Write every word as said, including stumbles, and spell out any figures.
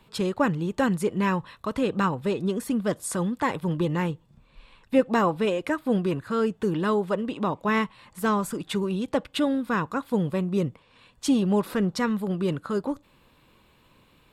chế quản lý toàn diện nào có thể bảo vệ những sinh vật sống tại vùng biển này. Việc bảo vệ các vùng biển khơi từ lâu vẫn bị bỏ qua do sự chú ý tập trung vào các vùng ven biển. Chỉ một phần trăm vùng biển khơi quốc